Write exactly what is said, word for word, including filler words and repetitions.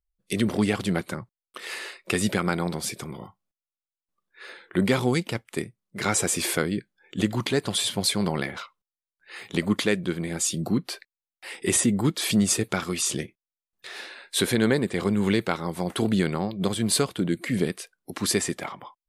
et du brouillard du matin, quasi permanent dans cet endroit. Le garoé captait, grâce à ses feuilles, les gouttelettes en suspension dans l'air. Les gouttelettes devenaient ainsi gouttes, et ces gouttes finissaient par ruisseler. Ce phénomène était renouvelé par un vent tourbillonnant dans une sorte de cuvette où poussait cet arbre.